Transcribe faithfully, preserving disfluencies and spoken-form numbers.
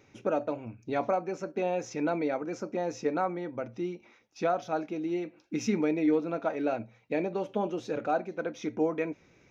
उस पर आता हूँ। यहाँ पर आप देख सकते हैं सेना में, यहाँ पर देख सकते हैं सेना में भर्ती चार साल के लिए इसी महीने योजना का ऐलान। यानी दोस्तों जो सरकार की तरफ से टोड एंड